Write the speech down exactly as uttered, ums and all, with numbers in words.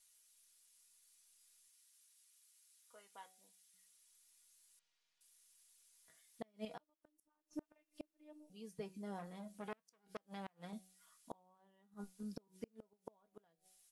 कोई बात नहीं। नहीं नहीं, अब अपन साथ में बैठ के बढ़िया मूवीज देखने वाले हैं, बढ़िया चिल करने वाले हैं, और हम दो तीन लोगों को और बुला